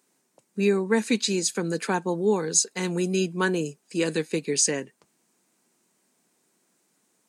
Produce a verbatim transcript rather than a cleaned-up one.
We are refugees from the tribal wars, and we need money, the other figure said.